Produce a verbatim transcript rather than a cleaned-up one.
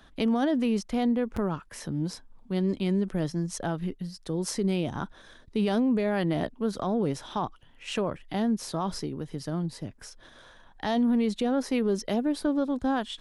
In one of these tender paroxysms, when in the presence of his Dulcinea, the young baronet was always hot, short, and saucy with his own sex, and when his jealousy was ever so little touched,